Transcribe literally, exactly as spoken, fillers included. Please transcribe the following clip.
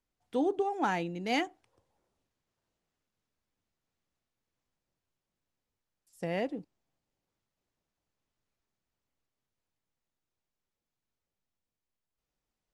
Tudo online, né? Sério?